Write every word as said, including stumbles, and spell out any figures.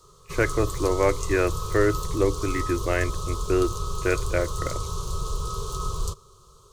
Czechoslovakia's first locally designed and built jet aircraft.